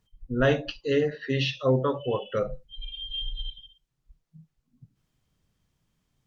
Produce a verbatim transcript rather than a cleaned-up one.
like a fish out of water.